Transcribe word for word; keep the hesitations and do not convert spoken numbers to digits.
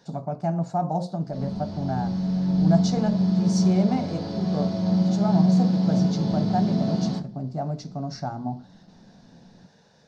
Insomma, qualche anno fa a Boston che abbiamo fatto una, una cena tutti insieme e appunto dicevamo, non sai che quasi cinquanta anni che noi ci frequentiamo e ci conosciamo.